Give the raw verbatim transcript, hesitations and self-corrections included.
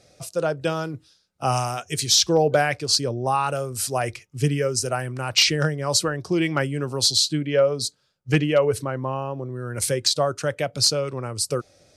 that I've done. Uh, if you scroll back, you'll see a lot of like videos that I am not sharing elsewhere, including my Universal Studios video with my mom when we were in a fake Star Trek episode when I was thirteen.